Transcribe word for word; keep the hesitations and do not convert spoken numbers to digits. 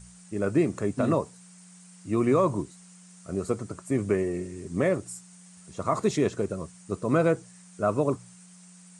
ילדים, קייטנות, יולי-אוגוסט, אני עושה את התקציב במרץ, שכחתי שיש קייטנות. זאת אומרת, לעבור על